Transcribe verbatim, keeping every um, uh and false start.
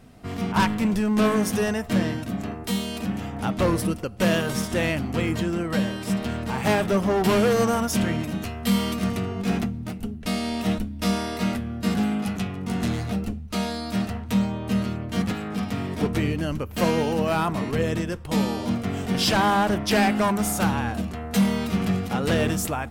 I can do most anything. I boast with the best and wager the rest. I have the whole world on a string. We're beer number four, I'm ready to pour a shot of Jack on the side. I let it slide